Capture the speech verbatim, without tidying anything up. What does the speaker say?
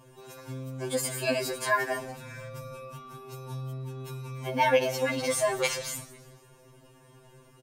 Just a few days of tarragon. And now it is ready to serve with.